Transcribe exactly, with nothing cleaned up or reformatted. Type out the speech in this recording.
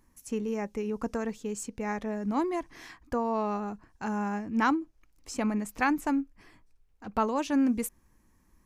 лет, и у которых есть си пи ар номер, то э, нам, всем иностранцам, положен без